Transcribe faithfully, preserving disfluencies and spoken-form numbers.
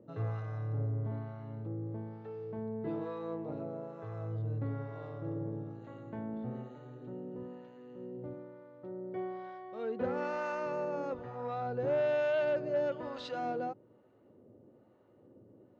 אוי דברו על ירושלים